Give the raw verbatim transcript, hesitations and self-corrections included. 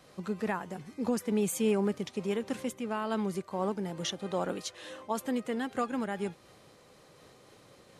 grada. Gost emisije je umetnički direktor festivala, muzikolog Nebojša Todorović. Ostanite na programu Radio